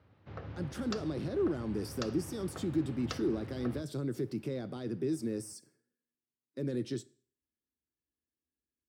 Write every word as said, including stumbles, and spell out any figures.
I'm trying to wrap my head around this, though. This sounds too good to be true. Like, I invest one hundred fifty K, I buy the business, and then it just